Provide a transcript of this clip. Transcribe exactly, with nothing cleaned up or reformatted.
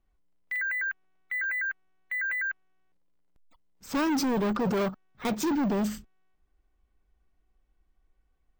さんじゅうろくどはちぶです。